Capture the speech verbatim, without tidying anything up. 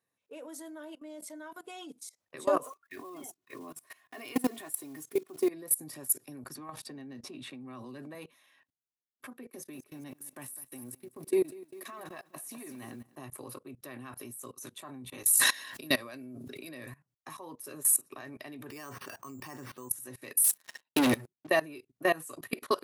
it was a nightmare to navigate. It so, was, it was, it was. And it is interesting because people do listen to us because we're often in a teaching role, and they, probably because we can express things, people do kind of assume then, therefore, that we don't have these sorts of challenges, you know, and, you know, holds us, like anybody else, on pedestals as if it's, you know, they're the, they're the sort of people